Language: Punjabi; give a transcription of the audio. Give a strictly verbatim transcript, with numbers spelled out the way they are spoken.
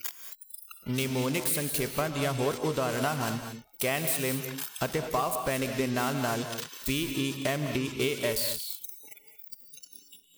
ਨਿਮੋਨਿਕ ਸੰਖੇਪਾਂ ਦੀਆਂ ਹੋਰ ਉਦਾਹਰਣਾਂ ਹਨ ਕੈਨ ਸਲਿਮ ਅਤੇ ਪਾਫ ਪੈਨਿਕ ਦੇ ਨਾਲ ਨਾਲ ਪੀ E M D A S.